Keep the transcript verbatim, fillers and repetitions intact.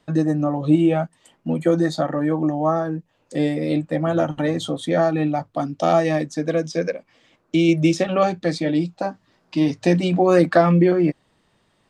de tecnología, mucho desarrollo global, eh, el tema de las redes sociales, las pantallas, etcétera, etcétera. Y dicen los especialistas que este tipo de cambios y